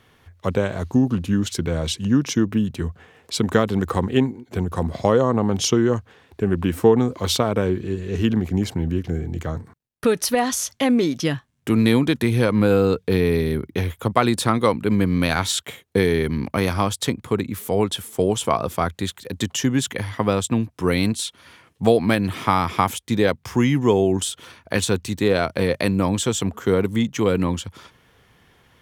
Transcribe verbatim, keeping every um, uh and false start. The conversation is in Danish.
Og der er Google Juice til deres YouTube-video, som gør, at den vil komme ind, den vil komme højere, når man søger, den vil blive fundet, og så er der øh, hele mekanismen i virkeligheden i gang. På tværs af medier. Du nævnte det her med, øh, jeg kom bare lige i tanke om det med Mærsk, øh, og jeg har også tænkt på det i forhold til forsvaret faktisk, at det typisk har været sådan nogle brands, hvor man har haft de der pre-rolls, altså de der øh, annoncer, som kørte, videoannoncer.